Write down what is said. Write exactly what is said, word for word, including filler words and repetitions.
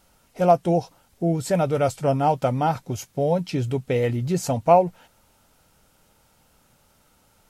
Relator, o senador astronauta Marcos Pontes, do P L de São Paulo,